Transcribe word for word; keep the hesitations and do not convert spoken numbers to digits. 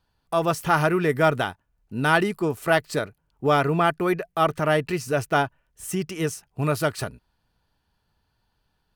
अवस्थाहरूले गर्दा नाडीको फ्र्याक्चर वा rheumatoid arthritis जस्ता सिटिएस हुन सक्छन्।